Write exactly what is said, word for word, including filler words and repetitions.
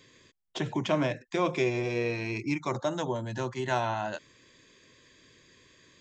Che, escúchame, tengo que ir cortando porque me tengo que ir a